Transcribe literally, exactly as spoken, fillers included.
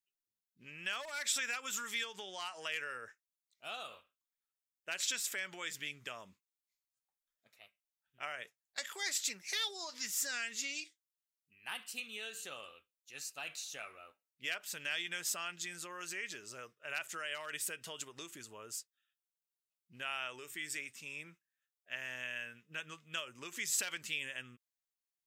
No, actually, that was revealed a lot later. Oh. That's just fanboys being dumb. Okay. All right. A question. How old is Sanji? nineteen years old, just like Zoro. Yep, so now you know Sanji and Zoro's ages. Uh, and after I already said, told you what Luffy's was. Nah, Luffy's eighteen. And no, no, Luffy's seventeen and